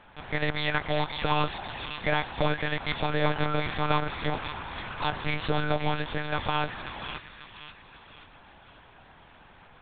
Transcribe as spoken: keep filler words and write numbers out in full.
que le viene con muchos crackpots del equipo de Hoyo lo hizo Lancio. Así son los goles en La Paz.